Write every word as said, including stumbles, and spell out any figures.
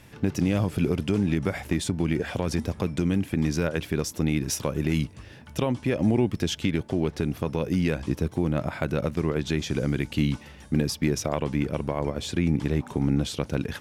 نتنياهو في الأردن لبحث سبل إحراز تقدم في النزاع الفلسطيني الإسرائيلي. ترامب يأمر بتشكيل قوة فضائية لتكون أحد أذرع الجيش الأمريكي. من إس بي إس عربي أربعة وعشرين إليكم من نشرة الإخبار.